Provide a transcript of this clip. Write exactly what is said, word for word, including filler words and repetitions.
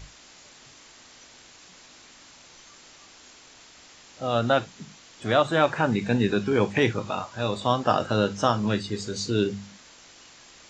呃，那主要是要看你跟你的队友配合吧，还有双打他的站位其实是